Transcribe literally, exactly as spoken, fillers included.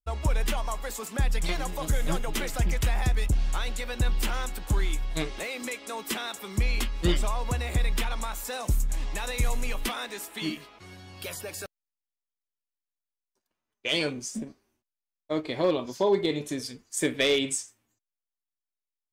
I would've thought my wrist was magic, and I'm fucking on your bitch like it's a habit. I ain't giving them time to breathe. They ain't make no time for me. So I went ahead and got it myself. Now they owe me a finder's fee. Guess next. Damn. Okay, hold on. Before we get into Savades,